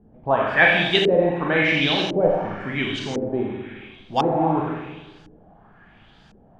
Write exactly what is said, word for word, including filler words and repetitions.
place. After you get that information, the only question for you is going to be, why deal with it?